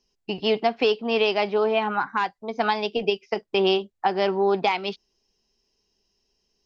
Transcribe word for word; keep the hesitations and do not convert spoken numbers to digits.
क्योंकि उतना फेक नहीं रहेगा, जो है हम हाथ में सामान लेके देख सकते हैं, अगर वो डैमेज।